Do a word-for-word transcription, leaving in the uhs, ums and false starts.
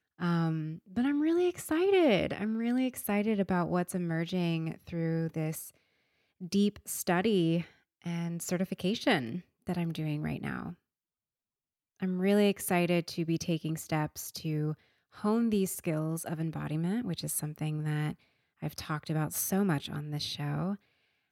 Um, but I'm really excited. I'm really excited about what's emerging through this deep study and certification that I'm doing right now. I'm really excited to be taking steps to hone these skills of embodiment, which is something that I've talked about so much on this show.